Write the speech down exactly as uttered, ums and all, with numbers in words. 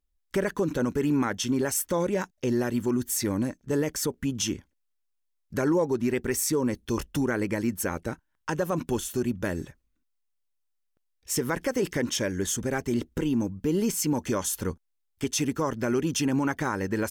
che raccontano per immagini la storia e la rivoluzione dell'ex O P G, da luogo di repressione e tortura legalizzata ad avamposto ribelle. Se varcate il cancello e superate il primo bellissimo chiostro che ci ricorda l'origine monacale della